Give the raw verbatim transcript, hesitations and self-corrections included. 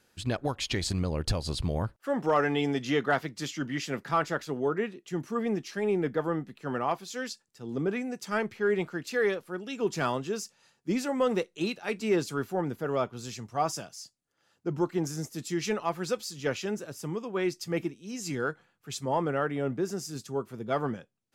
Network's Jason Miller tells us more. From broadening the geographic distribution of contracts awarded, to improving the training of government procurement officers, to limiting the time period and criteria for legal challenges, these are among the eight ideas to reform the federal acquisition process. The Brookings Institution offers up suggestions as some of the ways to make it easier for small minority-owned businesses to work for the government.